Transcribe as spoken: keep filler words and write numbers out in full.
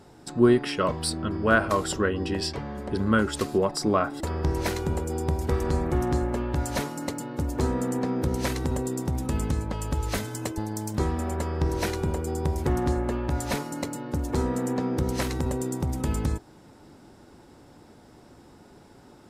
workshops and warehouse ranges is most of what's left.